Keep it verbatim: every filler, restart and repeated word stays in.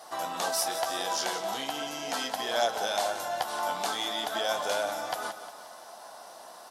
Но все те же мы, ребята, мы, ребята.